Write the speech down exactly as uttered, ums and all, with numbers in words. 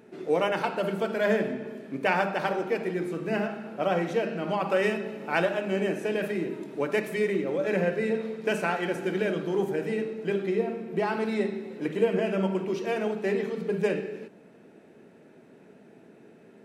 ورانا حتى في الفترة هذه نتاع التحركات اللي رصدناها راهي جاتنا معطيات على أن ناس سلفية وتكفيرية وإرهابية تسعى إلى استغلال الظروف هذه للقيام بعمليات. الكلام هذا ما قلتوش أنا والتاريخ يثبت ذلك.